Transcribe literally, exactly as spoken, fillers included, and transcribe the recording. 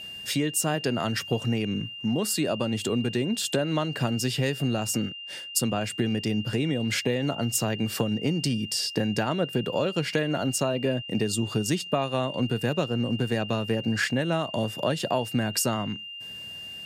Viel Zeit in Anspruch nehmen, muss sie aber nicht unbedingt, denn man kann sich helfen lassen. Zum Beispiel mit den Premium-Stellenanzeigen von Indeed, denn damit wird eure Stellenanzeige in der Suche sichtbarer und Bewerberinnen und Bewerber werden schneller auf euch aufmerksam.